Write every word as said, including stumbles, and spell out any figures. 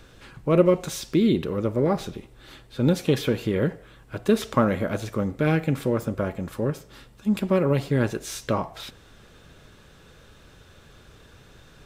What about the speed or the velocity? So in this case right here, at this point right here, as it's going back and forth and back and forth, think about it right here as it stops.